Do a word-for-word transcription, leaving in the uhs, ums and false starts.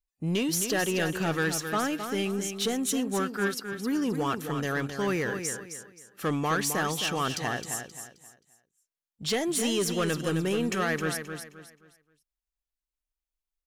New study uncovers five things Gen Z workers really want from their employers. From Marcel Schwantes. Gen Z is one of the main drivers